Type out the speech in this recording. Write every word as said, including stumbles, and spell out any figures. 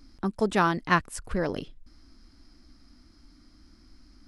Uncle John acts queerly.